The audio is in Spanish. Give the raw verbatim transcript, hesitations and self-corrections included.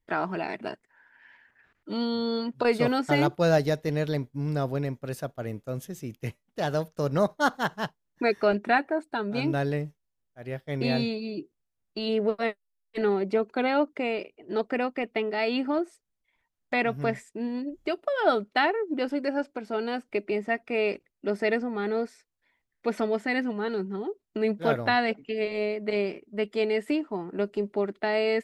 trabajo, la verdad. Mm, pues Pues yo no sé, ojalá pueda ya tener la em- una buena empresa para entonces y te, te adopto, ¿no? me contratas también. Ándale, estaría genial. Y, y bueno, yo creo que, no creo que tenga hijos, pero Ujú. pues mm, yo puedo adoptar. Yo soy de esas personas que piensa que los seres humanos, pues somos seres humanos, ¿no? No Claro, importa de qué, de, de quién es hijo, lo que importa es